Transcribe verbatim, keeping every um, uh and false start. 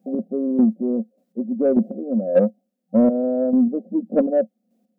Philippines, uh, is the Gary P and O. And this week coming up,